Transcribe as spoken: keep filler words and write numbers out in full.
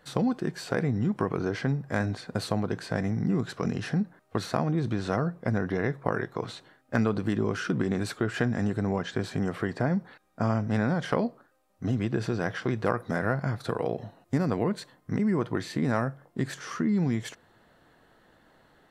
Somewhat exciting new proposition and a somewhat exciting new explanation for some of these bizarre energetic particles. And though the video should be in the description and you can watch this in your free time, um, in a nutshell, maybe this is actually dark matter after all. In other words, maybe what we're seeing are extremely, extremely